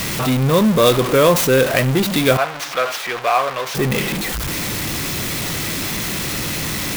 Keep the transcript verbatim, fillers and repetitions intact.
Die Nürnberger Börse ein wichtiger Handelsplatz für Waren aus Venedig.